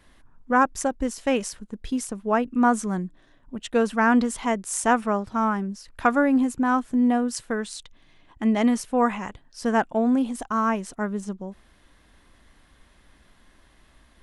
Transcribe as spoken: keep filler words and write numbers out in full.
wraps up his face with a piece of white muslin, which goes round his head several times, covering his mouth and nose first, and then his forehead, so that only his eyes are visible.